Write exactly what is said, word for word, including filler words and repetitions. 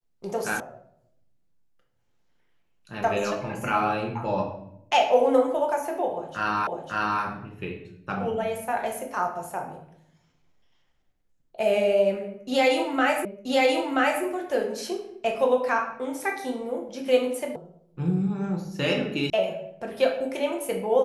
Então, se- É, é talvez já melhor comece a. comprar em pó. É, ou não colocar cebola, tipo, pode. Ah, perfeito. Tá bom. Pula essa, essa etapa, sabe? E aí o mais, e aí o mais importante é colocar um saquinho de creme de cebola. Hum, sério que? Porque o creme de cebola